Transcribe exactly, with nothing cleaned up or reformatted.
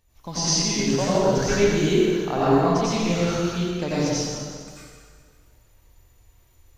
constitue une forme très liée à l'antique Méroïque calviste.